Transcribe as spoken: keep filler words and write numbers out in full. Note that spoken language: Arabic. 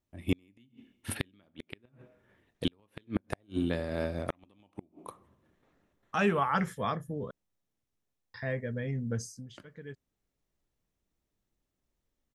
هنيدي في فيلم قبل كده، اللي هو فيلم بتاع ال- رمضان مبروك. ايوه، عارفه عارفه. حاجه باين بس مش فاكر.